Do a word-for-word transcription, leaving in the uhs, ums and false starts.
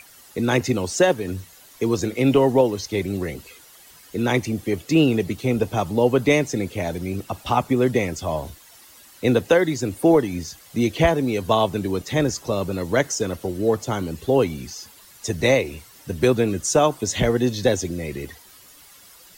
In nineteen oh seven, it was an indoor roller skating rink. In nineteen fifteen, it became the Pavlova Dancing Academy, a popular dance hall. In the thirties and forties, the academy evolved into a tennis club and a rec center for wartime employees. Today, the building itself is heritage designated.